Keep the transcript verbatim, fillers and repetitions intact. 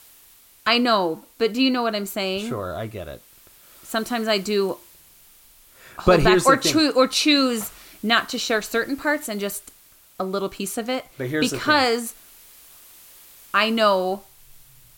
I know, but do you know what I'm saying? Sure, I get it. Sometimes I do hold but back or, choo- or choose not to share certain parts and just a little piece of it. But here's because the thing. I know